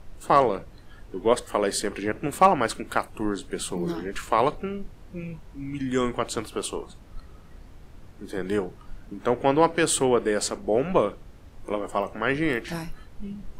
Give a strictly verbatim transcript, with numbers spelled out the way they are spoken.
fala. Eu gosto de falar isso sempre. A gente não fala mais com quatorze pessoas. Não. A gente fala com um milhão e quatrocentas pessoas. Entendeu? Então, quando uma pessoa dessa bomba, ela vai falar com mais gente. Vai.